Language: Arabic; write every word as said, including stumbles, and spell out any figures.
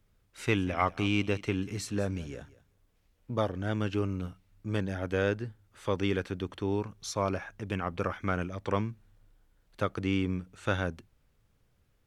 في العقيدة الإسلامية. برنامج من إعداد فضيلة الدكتور صالح بن عبد الرحمن الأطرم، تقديم فهد.